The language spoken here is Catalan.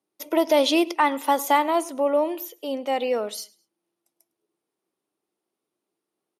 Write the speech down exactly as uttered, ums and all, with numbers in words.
És protegit en façanes, volums i interiors.